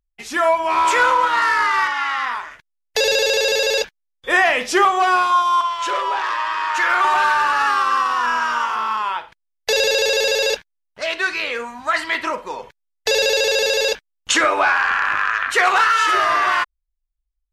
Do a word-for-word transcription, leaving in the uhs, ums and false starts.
Чувак! Чувак! Эй, чувак! Чувак! Чувак! Эй, Дуги, возьми трубку! Чувак! Чувак!